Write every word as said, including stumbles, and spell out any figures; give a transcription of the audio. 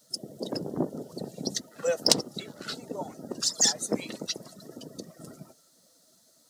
Lift, keep, keep going, nice and easy.